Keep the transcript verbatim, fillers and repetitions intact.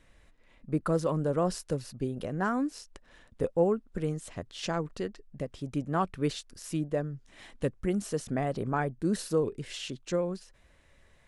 because on the Rostovs being announced, the old prince had shouted that he did not wish to see them, that Princess Mary might do so if she chose,